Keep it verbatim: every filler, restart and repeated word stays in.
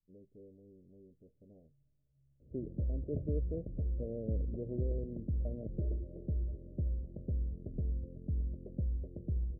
me quedé muy, muy impresionado. Sí, antes de eso, eh, yo jugué el Final Fantasy.